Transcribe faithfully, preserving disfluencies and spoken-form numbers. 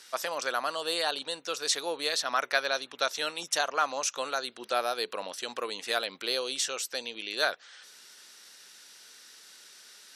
Lo hacemos de la mano de Alimentos de Segovia, esa marca de la Diputación, y charlamos con la diputada de Promoción Provincial, Empleo y Sostenibilidad.